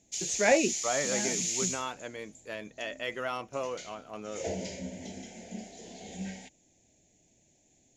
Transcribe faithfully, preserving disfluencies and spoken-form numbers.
That's right. Right? Yeah. Like it would not, I mean, and Edgar Allan Poe on, on the